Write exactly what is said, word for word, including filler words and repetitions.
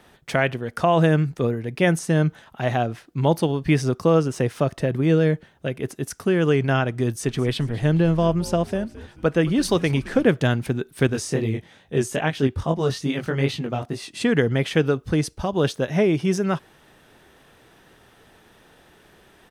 tried to recall him, voted against him. I have multiple pieces of clothes that say fuck Ted Wheeler. Like it's it's clearly not a good situation for him to involve himself in. But the useful thing he could have done for the for the city is to actually publish the information about the sh- shooter, make sure the police publish that, hey, he's in the